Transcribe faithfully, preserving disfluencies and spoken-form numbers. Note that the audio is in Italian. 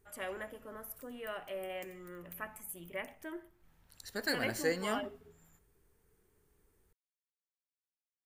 Cioè, una che conosco io è mm, Fat Secret. Aspetta che me la Dove tu segno. puoi